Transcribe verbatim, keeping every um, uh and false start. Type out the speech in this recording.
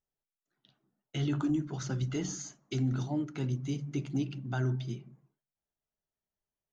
Elle est connue pour sa vitesse et une grande qualité technique balle au pied.